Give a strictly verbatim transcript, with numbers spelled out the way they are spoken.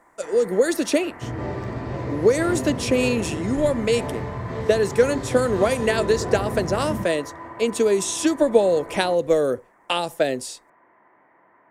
Like, where's the change? Where's the change you are making that is going to turn right now this Dolphins offense into a Super Bowl caliber offense